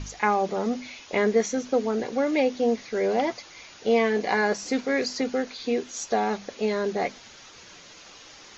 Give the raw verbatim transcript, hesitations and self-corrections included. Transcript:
album, and this is the one that we're making through it. And uh, super, super cute stuff, and uh,